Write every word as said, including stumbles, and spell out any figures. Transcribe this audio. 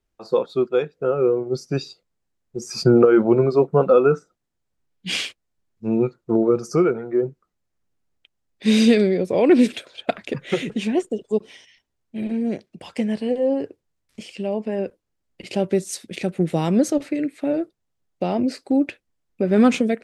Hast du absolut recht, ja. Da müsste ich, müsste ich eine neue Wohnung suchen und alles. Hm. Wo würdest du denn hingehen? Das ist auch eine gute Frage. Ich weiß nicht, so, mm, boah, generell, ich glaube, ich glaube jetzt, ich glaube, wo warm ist auf jeden Fall. Warm ist gut. Weil wenn man schon weg